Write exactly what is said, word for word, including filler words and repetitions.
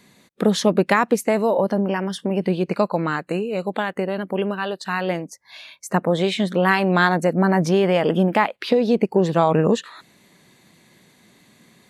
Προσωπικά πιστεύω όταν μιλάμε ας πούμε, για το ηγετικό κομμάτι, εγώ παρατηρώ ένα πολύ μεγάλο challenge στα positions line manager, managerial, γενικά πιο ηγετικούς ρόλους.